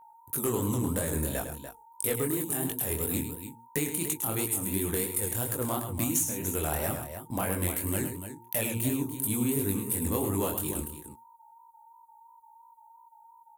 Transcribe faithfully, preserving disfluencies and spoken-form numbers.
ൊന്നും ഉണ്ടായിരുന്നില്ല. Ebony and Ivory, take it away എന്നിവയുടെ യഥാക്രമ B സൈഡുകളായ മഴമേഘങ്ങൾ, എൽഗ്യൂ, U A ring എന്നിവ ഒഴിവാക്കിയിരുന്നു.